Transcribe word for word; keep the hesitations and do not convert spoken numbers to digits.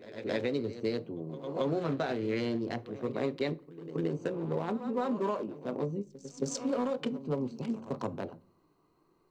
الاغاني بالذات وعموما بقى اغاني اكل شرب ايا كان. كل انسان بيبقى عنده بيبقى عنده راي، فاهم قصدي؟ بس بس في اراء كده بتبقى مستحيل تتقبلها.